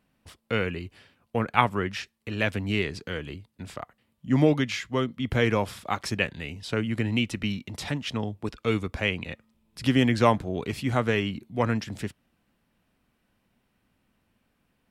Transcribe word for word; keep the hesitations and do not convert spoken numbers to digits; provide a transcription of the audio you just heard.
early, on average eleven years early, in fact. Your mortgage won't be paid off accidentally, so you're going to need to be intentional with overpaying it. To give you an example, if you have a one hundred fifty